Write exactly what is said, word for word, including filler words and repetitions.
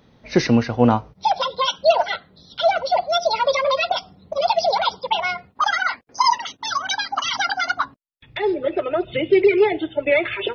是什么时候呢？就前几天一月五号。哎呀，不是，你信号非常都没发现，你们这不是明摆就本吗？哎，你们怎么能随随便便就从别人卡上